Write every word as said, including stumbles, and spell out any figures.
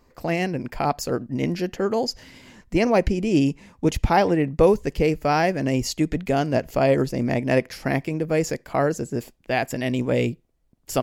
Clan and cops are Ninja Turtles. The N Y P D, which piloted both the K five and a stupid gun that fires a magnetic tracking device at cars as if that's in any way some